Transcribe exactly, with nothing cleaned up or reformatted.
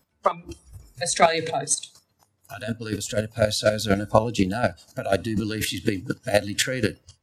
from Australia Post? I don't believe Australia Post owes her an apology, no, but I do believe she's been badly treated.